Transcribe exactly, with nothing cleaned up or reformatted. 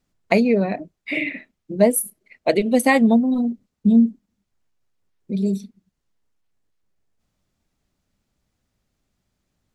ايوه. بس بعدين بساعد ماما. مم، قوليلي.